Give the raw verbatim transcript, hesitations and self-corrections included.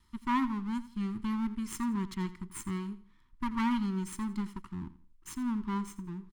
If I were with you, there would be so much I could say, but writing is so difficult, so impossible.